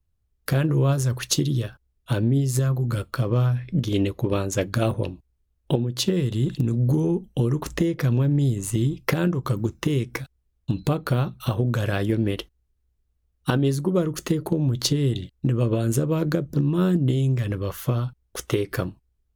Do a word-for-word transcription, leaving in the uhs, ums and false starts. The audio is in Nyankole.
kandi waaza kukirya amaizi ago gakaba gaine kubanza gaahwamu. Omuceeri nigwo orikuteekamu amaizi kandi okaguteeka mpaka ahu garayomere. Amaizi gu barikuteeka omu muceeri nibabanza bagapima ninga nibafa kuteekamu.